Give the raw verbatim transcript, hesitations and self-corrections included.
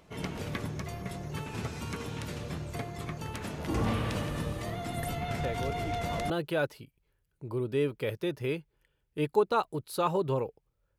टैगोर की भावना क्या थी? गुरुदेव कहते थे, एकोता उत्साहो धॉरो।